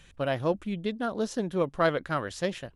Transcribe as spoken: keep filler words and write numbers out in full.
but I hope you did not listen to a private conversation.